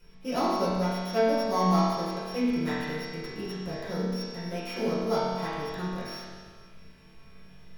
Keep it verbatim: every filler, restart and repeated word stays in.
He also thrust several small boxes of safety matches into each of their coats and made sure Bluff had his compass.